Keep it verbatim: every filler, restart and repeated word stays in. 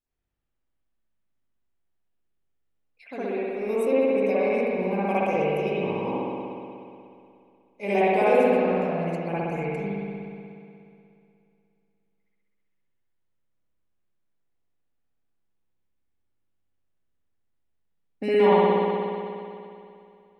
Híjole, pues no sé, porque también es como una parte de ti, ¿no? El actuar de esa forma también es parte de ti. No,